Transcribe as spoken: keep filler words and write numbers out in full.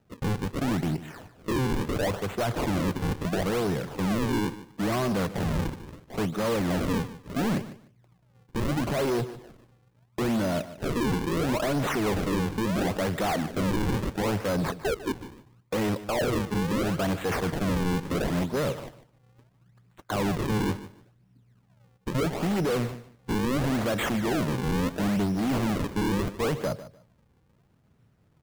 opportunity to like reflection about earlier, to move beyond our pain, to growing as a unit. I can tell you, in the, in the unsolicited feedback I've gotten from boyfriends, they've always been very beneficial to me for my growth. I would be repeat of the reasons that she gave me and the reasons for this breakup.